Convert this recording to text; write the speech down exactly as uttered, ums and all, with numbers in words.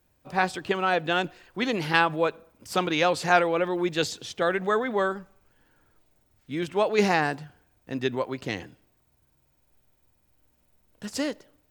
Pastor Kim and I have done, we didn't have what somebody else had or whatever. We just started where we were, used what we had, and did what we can. That's it.